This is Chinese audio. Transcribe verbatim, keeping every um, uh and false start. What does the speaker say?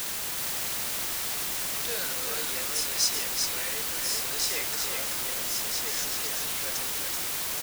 对而言，磁蟹为磁蟹科岩磁蟹属下的一个种。